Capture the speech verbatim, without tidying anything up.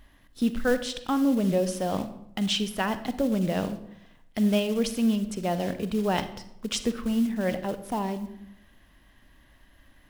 He perched on the windowsill, and she sat at the window, and they were singing together a duet which the queen heard outside.